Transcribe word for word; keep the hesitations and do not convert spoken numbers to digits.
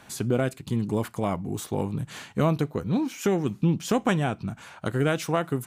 собирать какие-нибудь главклабы условные. И он такой, ну, все, ну, все понятно. А когда чувак